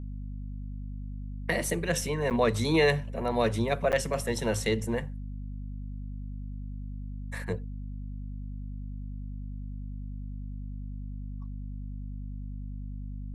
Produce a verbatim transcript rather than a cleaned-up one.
É sempre assim, né? Modinha, tá na modinha, aparece bastante nas redes, né?